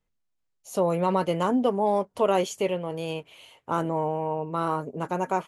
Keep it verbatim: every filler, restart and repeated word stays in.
そう、今まで何度もトライしてるのに、あの、まあ、なかなか